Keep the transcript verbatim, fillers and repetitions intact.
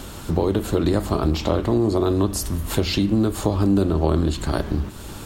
Gebäude für Lehrveranstaltungen, sondern nutzt verschiedene vorhandene Räumlichkeiten.